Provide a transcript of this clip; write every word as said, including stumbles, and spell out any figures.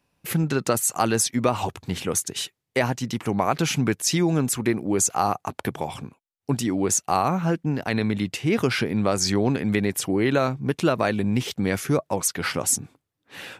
findet das alles überhaupt nicht lustig. Er hat die diplomatischen Beziehungen zu den U S A abgebrochen. Und die U S A halten eine militärische Invasion in Venezuela mittlerweile nicht mehr für ausgeschlossen.